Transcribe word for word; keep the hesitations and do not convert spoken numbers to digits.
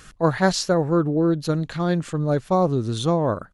Or hast thou heard words unkind from thy father the Tsar?